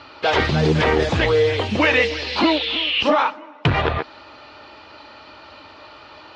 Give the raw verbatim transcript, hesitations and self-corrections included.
With it, group drop.